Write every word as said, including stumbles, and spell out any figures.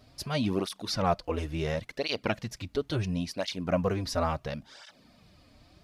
Mají v Rusku salát Olivier, který je prakticky totožný s naším bramborovým salátem.